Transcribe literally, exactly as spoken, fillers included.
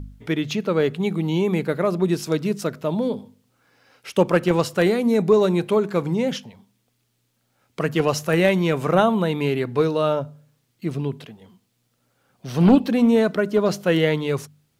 перечитывая книгу Неемии, как раз будет сводиться к тому, что противостояние было не только внешним, противостояние в равной мере было и внутренним. Внутреннее противостояние